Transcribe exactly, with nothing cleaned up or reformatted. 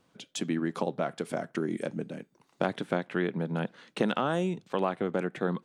to be recalled back to factory at midnight. Back to factory at midnight. Can I, for lack of a better term,